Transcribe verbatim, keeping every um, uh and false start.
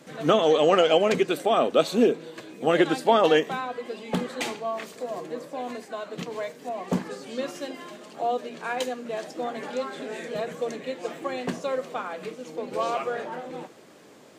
No, I want to. I want to get this filed. That's it. I want to get this filed. Eh? Filed because you're using the wrong form. This form is not the correct form. It's missing all the item that's going to get you. That's going to get the friend certified. This is for Robert.